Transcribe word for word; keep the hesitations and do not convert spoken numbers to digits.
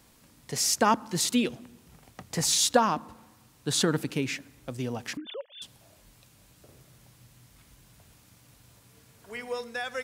to stop the steal, to stop the certification of the election. We will never